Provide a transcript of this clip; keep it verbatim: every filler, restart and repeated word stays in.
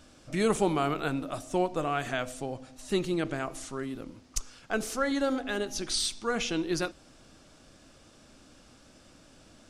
Beautiful moment and a thought that I have for thinking about freedom. And freedom and its expression is at